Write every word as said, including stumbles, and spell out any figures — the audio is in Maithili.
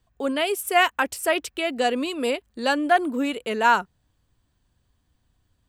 उन्नैस सए अठसठि के गर्मीमे लन्दन घुरि अयलाह।